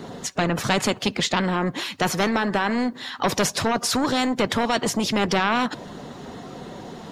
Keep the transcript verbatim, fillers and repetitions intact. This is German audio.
bei einem Freizeitkick gestanden haben, dass wenn man dann auf das Tor zurennt, der Torwart ist nicht mehr da,